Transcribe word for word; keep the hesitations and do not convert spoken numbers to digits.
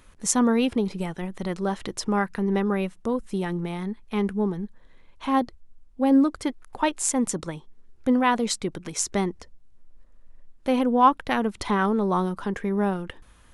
The summer evening together that had left its mark on the memory of both the young man and woman had, when looked at quite sensibly, been rather stupidly spent. They had walked out of town along a country road.